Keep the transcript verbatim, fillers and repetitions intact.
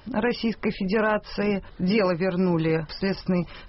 Российской Федерации. Дело вернули в Следственный